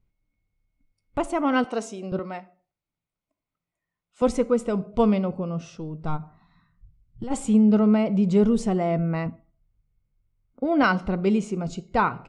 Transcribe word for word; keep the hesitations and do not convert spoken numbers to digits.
Passiamo a un'altra sindrome. Forse questa è un po' meno conosciuta. La sindrome di Gerusalemme. Un'altra bellissima città